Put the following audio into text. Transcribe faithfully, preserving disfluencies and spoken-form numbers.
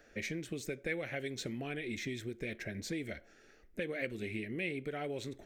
was that they were having some minor issues with their transceiver. They were able to hear me, but I wasn't